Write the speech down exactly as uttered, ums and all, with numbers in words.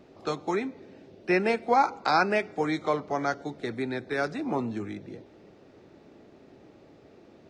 কৰিম তেনেকুৱা আন এক পৰিকল্পনাকো কেবিনেটে আজি মঞ্জুৰি দিয়ে।